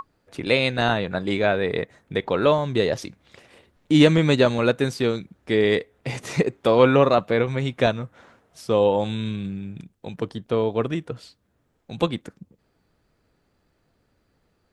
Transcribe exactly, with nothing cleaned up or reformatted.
chilena, hay una liga de, de Colombia y así. Y a mí me llamó la atención que este, todos los raperos mexicanos son un poquito gorditos. Un poquito.